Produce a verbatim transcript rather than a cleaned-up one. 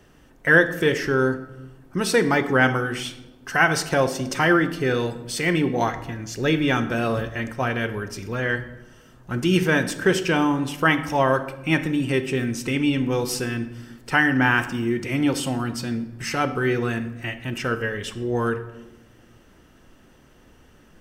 Eric Fisher, I'm going to say Mike Remmers, Travis Kelce, Tyreek Hill, Sammy Watkins, Le'Veon Bell, and Clyde Edwards-Helaire. On defense, Chris Jones, Frank Clark, Anthony Hitchens, Damian Wilson, Tyrann Mathieu, Daniel Sorensen, Bashaud Breeland, and, and Charvarius Ward.